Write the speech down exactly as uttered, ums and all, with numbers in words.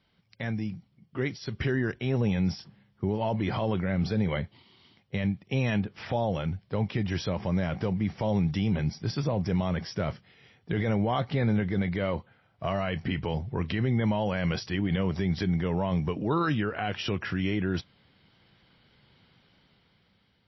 and the great superior aliens, who will all be holograms anyway, and and fallen. Don't kid yourself on that. They'll be fallen demons. This is all demonic stuff. They're going to walk in and they're going to go, all right, people, we're giving them all amnesty. We know things didn't go wrong, but we're your actual creators.